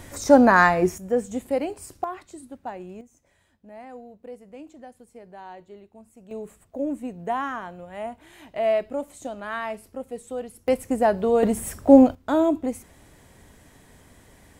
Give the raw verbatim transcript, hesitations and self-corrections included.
profissionais das diferentes partes do país, né? O presidente da sociedade ele conseguiu convidar, não é, é, profissionais, professores, pesquisadores com amplas